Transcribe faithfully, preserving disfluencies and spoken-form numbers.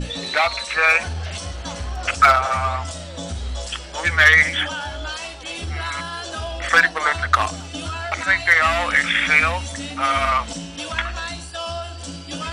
Doctor J, uh, Louis Mays, Freddie Biletnikoff. I think they all excelled. Uh,